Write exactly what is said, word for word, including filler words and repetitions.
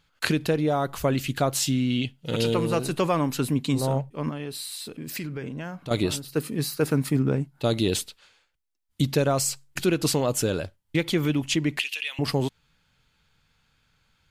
kryteria kwalifikacji... Znaczy tą zacytowaną przez McKinsey. No, ona jest Filbey, nie? Tak jest. Stef- jest Stephen Filbey. Tak jest. I teraz, które to są A C L e? Jakie według ciebie kryteria muszą